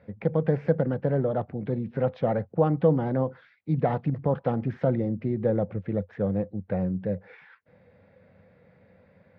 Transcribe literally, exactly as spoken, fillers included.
che potesse permettere loro appunto di tracciare quantomeno i dati importanti salienti della profilazione utente.